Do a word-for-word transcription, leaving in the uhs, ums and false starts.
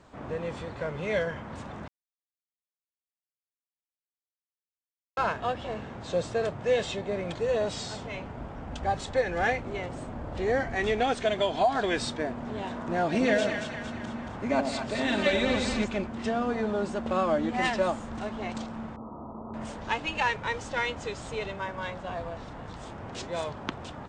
Then if you come here. Okay. So instead of this, you're getting this. Okay. Got spin, right? Yes. Here, and you know it's going to go hard with spin. Yeah. Now here, you got spin, but you, you can tell you lose the power. You yes. can tell. Okay. I think I'm, I'm starting to see it in my mind's eye. Here you go.